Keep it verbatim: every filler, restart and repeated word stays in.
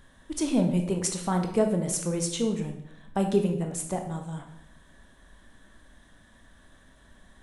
To him who thinks to find a governess for his children by giving them a stepmother.